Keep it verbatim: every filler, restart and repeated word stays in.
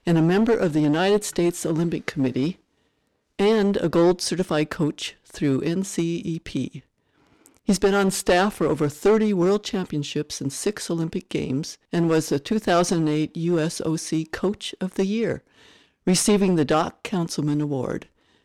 and a member of the United States Olympic Committee, and a gold certified coach through N C E P. He's been on staff for over thirty World Championships and six Olympic Games, and was the two thousand eight U S O C Coach of the Year, receiving the Doc Councilman Award.